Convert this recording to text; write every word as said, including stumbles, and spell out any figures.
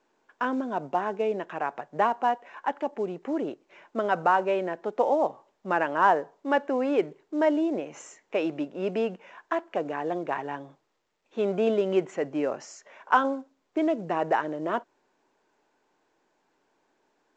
ang mga bagay na karapat-dapat at kapuri-puri, mga bagay na totoo, marangal, matuwid, malinis, kaibig-ibig at kagalang-galang. Hindi lingid sa Diyos ang pinagdadaanan natin.